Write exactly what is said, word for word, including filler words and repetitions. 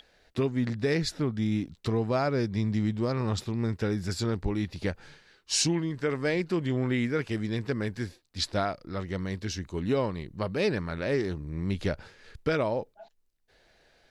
trovi il destro di trovare, di individuare una strumentalizzazione politica sull'intervento di un leader che evidentemente ti sta largamente sui coglioni. Va bene, ma lei mica... Però